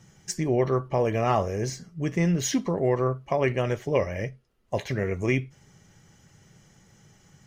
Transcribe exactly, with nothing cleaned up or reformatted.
the order Polygonales within the superorder Polygoniflorae, alternatively